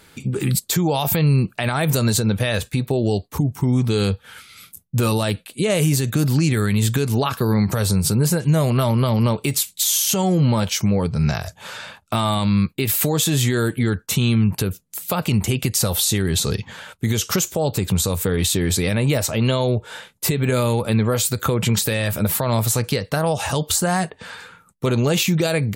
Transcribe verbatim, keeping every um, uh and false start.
too often, and I've done this in the past, people will poo-poo the the like, yeah, he's a good leader and he's a good locker room presence and this and that. No, no, no, no. It's so much more than that. Um, it forces your your team to fucking take itself seriously, because Chris Paul takes himself very seriously. And yes, I know Thibodeau and the rest of the coaching staff and the front office, like, yeah, that all helps that. But unless you got a